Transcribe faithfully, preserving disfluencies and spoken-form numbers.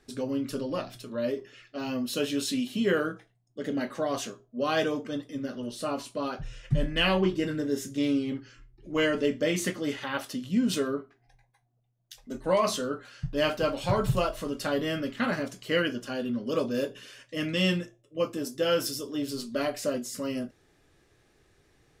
going to the left, right? Um, so as you'll see here, look at my crosser, wide open in that little soft spot. And now we get into this game where they basically have to user the crosser. They have to have a hard flat for the tight end. They kind of have to carry the tight end a little bit. And then what this does is it leaves this backside slant